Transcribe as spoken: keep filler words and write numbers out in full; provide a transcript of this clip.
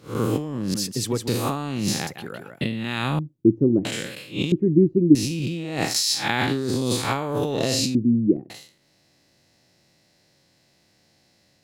is what defines Acura. And now, it's electric. Introducing the Z S, Acura's powerful S U V yet.